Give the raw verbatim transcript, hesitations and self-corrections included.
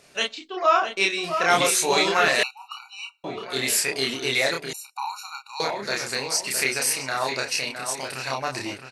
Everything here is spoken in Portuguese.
era titular. Ele entrava... Ele foi uma época. Ele, ele, ele era o principal jogador da Juventus que fez a final da Champions contra o Real Madrid.